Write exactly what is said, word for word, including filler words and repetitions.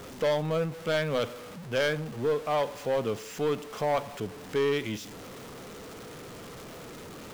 installment plan was then worked out for the food court to pay its